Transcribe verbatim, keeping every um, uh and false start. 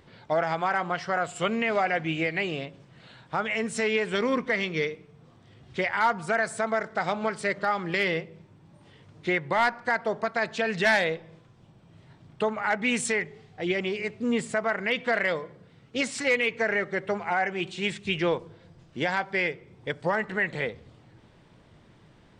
और हमारा मशवरा सुनने वाला भी ये नहीं है। हम इनसे ये ज़रूर कहेंगे कि आप ज़रा सब्र तहम्मुल से काम लें कि बात का तो पता चल जाए तुम अभी से यानी इतनी सब्र नहीं कर रहे हो, इसलिए नहीं कर रहे हो कि तुम आर्मी चीफ की जो यहाँ पे अपॉइंटमेंट है